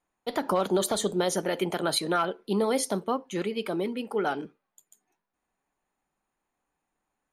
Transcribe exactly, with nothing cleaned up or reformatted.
Aquest acord no està sotmès a dret internacional i no és tampoc jurídicament vinculant.